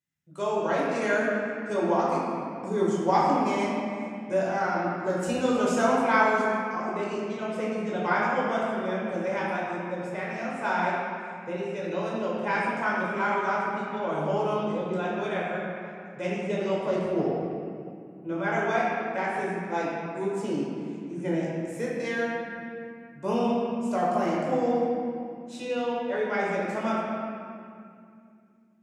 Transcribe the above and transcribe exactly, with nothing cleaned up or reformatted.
Go right there. He'll walk it. He was walking in. The um, Latinos are selling flowers. Uh, They, you know what I'm saying? He's gonna buy a whole bunch from them because they have like them them standing outside. Then he's gonna go and he'll pass sometimes the flowers out to people or hold them. It'll be like whatever. Then he's gonna go play pool. No matter what, that's his like routine. He's gonna sit there, boom, start playing pool, chill. Everybody's gonna come up